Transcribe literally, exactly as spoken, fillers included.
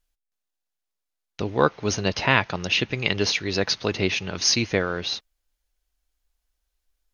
The work was an attack on the shipping industry's exploitation of seafarers.